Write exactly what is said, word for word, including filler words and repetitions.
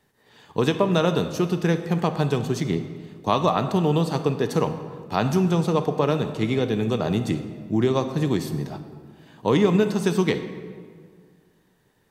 어젯밤 날아든 쇼트트랙 편파 판정 소식이 과거 안톤 오노 사건 때처럼 반중 정서가 폭발하는 계기가 되는 건 아닌지 우려가 커지고 있습니다. 어이없는 텃세 속에